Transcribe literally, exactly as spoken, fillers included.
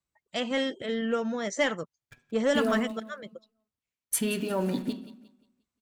es el, el lomo de cerdo y es de los más Dios, económicos. sí, Dios mío.